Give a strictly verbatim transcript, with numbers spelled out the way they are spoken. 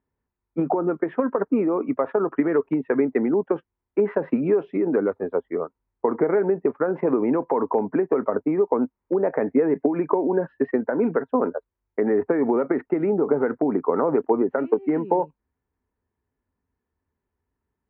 Y cuando empezó el partido y pasaron los primeros quince a veinte minutos, esa siguió siendo la sensación, porque realmente Francia dominó por completo el partido con una cantidad de público, unas sesenta mil personas en el estadio de Budapest. Qué lindo que es ver público, ¿no? Después de tanto sí. tiempo.